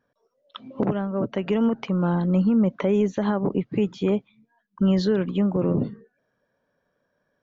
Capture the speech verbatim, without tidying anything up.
uburanga butagira umutima ni nk'impeta y'izahabu ikwikiye mu izuru ry'ingurube